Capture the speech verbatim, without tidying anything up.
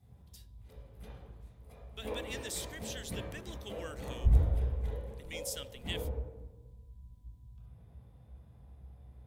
But, but in the scriptures, the biblical word hope, it means something different.